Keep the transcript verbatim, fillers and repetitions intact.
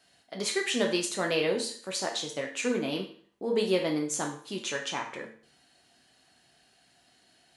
A description of these tornadoes, for such is their true name, will be given in some future chapter.